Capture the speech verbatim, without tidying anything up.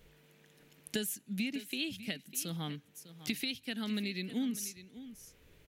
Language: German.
dass wir die Fähigkeit dazu haben. Die Fähigkeit haben wir nicht in uns.